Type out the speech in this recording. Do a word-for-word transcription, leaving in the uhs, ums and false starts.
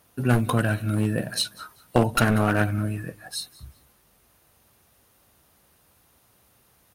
blancoaracnoideas o canoaracnoideas.